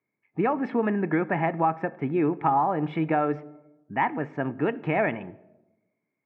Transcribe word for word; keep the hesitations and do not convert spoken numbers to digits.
The oldest woman in the group ahead walks up to you, Paul, and she goes, "That was some good caroning."